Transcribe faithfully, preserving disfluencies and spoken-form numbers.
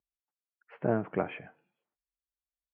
Stałem w klasie.